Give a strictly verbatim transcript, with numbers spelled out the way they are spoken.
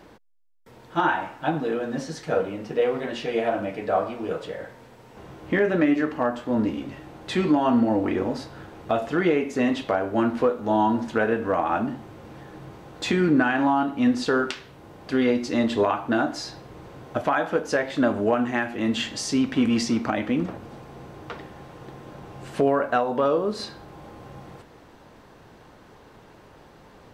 Hi, I'm Lou and this is Cody, and today we're going to show you how to make a doggy wheelchair. Here are the major parts we'll need. Two lawnmower wheels, a three eighths inch by one foot long threaded rod, two nylon insert three eighths inch lock nuts, a five foot section of one half inch C P V C piping, four elbows,